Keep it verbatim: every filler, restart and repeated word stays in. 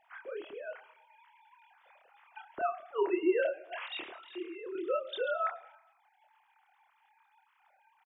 we uh, we uh, as you can see here, we got uh,